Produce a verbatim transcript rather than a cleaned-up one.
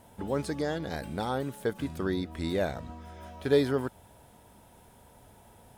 once again at nine fifty-three p m Today's River